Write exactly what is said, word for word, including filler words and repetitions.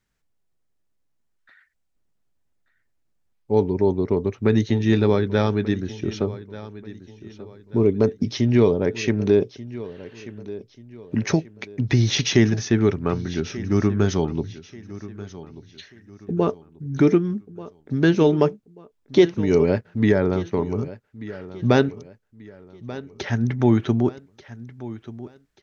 Olur olur olur. Ben ikinci ile baş- devam edeyim istiyorsan. Burak, ben ikinci olarak şimdi böyle çok değişik şeyleri seviyorum, ben biliyorsun. Görünmez oldum. Ama görünmez olmak yetmiyor be bir yerden sonra. Ben kendi boyutumu